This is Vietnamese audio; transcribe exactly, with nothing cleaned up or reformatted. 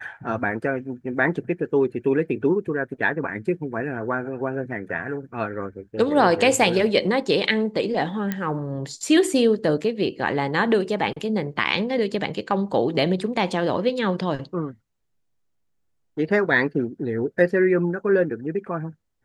Ờ, bạn cho bán trực tiếp cho tôi thì tôi lấy tiền túi của tôi ra tôi trả cho bạn chứ không phải là qua qua ngân hàng trả luôn. Ờ rồi, rồi Đúng hiểu rồi, cái hiểu sàn giao dịch nó chỉ ăn tỷ lệ hoa hồng xíu xiu từ cái việc gọi là nó đưa cho bạn cái nền tảng, nó đưa cho bạn cái công cụ để mà chúng ta trao đổi với nhau thôi. Ừ. Vậy theo bạn thì liệu Ethereum nó có lên được như Bitcoin không?